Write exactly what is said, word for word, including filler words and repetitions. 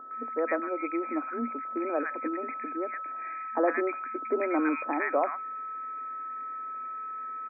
Es wäre bei mir gewesen, nach Wien zu ziehen, weil ich habe in Wien studiert. Allerdings, ich bin in einem kleinen Dorf